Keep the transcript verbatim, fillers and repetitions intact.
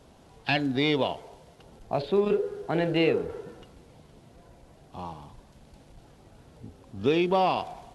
and Deva. Asur and Dev. Ah. Deva